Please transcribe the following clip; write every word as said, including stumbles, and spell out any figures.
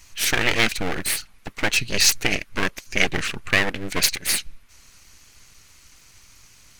Shortly afterwards, the Portuguese state built the theatre for private investors.